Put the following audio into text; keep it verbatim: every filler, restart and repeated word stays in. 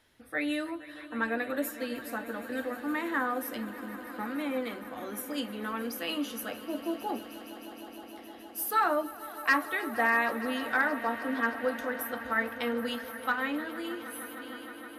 for you. I'm not gonna go to sleep, so I can open the door from my house and you can come in and fall asleep. You know what I'm saying? She's like, cool, cool, cool. So after that, we are walking halfway towards the park and we finally